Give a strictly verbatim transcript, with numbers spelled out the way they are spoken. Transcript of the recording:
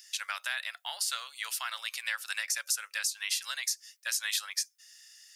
about that. And also, you'll find a link in there for the next episode of Destination Linux. Destination Linux